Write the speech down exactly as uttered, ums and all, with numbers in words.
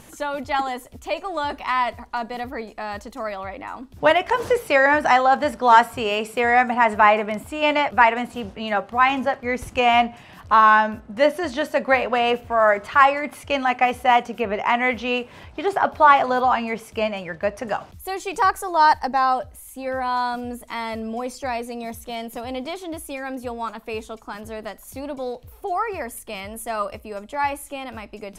So jealous. Take a look at a bit of her uh, tutorial right now. When it comes to serums, I love this Glossier serum. It has vitamin C in it. Vitamin C, you know, brightens up your skin. Um, this is just a great way for tired skin, like I said, to give it energy. You just apply a little on your skin and you're good to go. So she talks a lot about serums and moisturizing your skin. So in addition to serums, you'll want a facial cleanser that's suitable for your skin. So if you have dry skin, it might be good